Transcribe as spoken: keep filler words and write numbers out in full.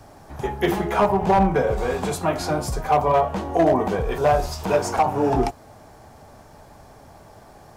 If we cover one bit of it, it just makes sense to cover all of it. Let's let's cover all of it.